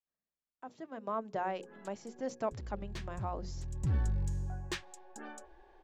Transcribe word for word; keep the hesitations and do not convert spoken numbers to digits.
After my mom died, my sister stopped coming to my house.